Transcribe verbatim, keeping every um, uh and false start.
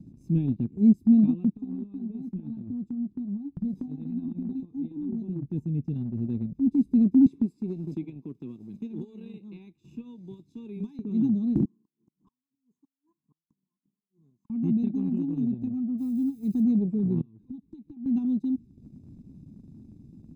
স্মাইলটা এই স্মাইলটা উঠতেছে নিচে নামতেছে দেখেন পঁচিশ থেকে ত্রিশ পিস চিকেন চিকেন করতে পারবেন পরে একশো বছর ইউজ করা এটা ধরেন এটা বের করার জন্য এটা কন্ট্রোল করার জন্য এটা দিয়ে বের করে দিন প্রত্যেকটা আপনি ডাবল চেন